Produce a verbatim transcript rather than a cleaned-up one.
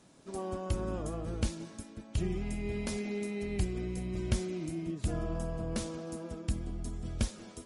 One, Jesus.